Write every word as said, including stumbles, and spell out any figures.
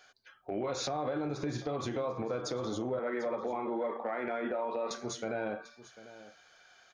U S A väljendas teisipäeval sügavat muret seoses uue vägivallapuhanguga Ukraina idaosas, kus Vene